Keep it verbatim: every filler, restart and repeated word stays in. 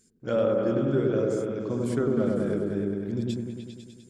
Ya benim de öyle aslında. Konuşuyorum ben de epey. Gün için